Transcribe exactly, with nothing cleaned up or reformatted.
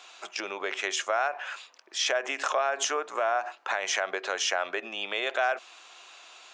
جنوب کشور شدید خواهد شد و پنجشنبه تا شنبه نیمه غرب